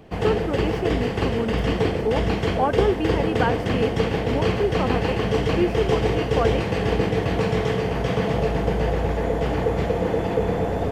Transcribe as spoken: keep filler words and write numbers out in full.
উত্তরপ্রদেশের মুখ্যমন্ত্রী ও অটল বিহারী বাজপেয়ীর মন্ত্রিসভাতে কৃষিমন্ত্রীর পদে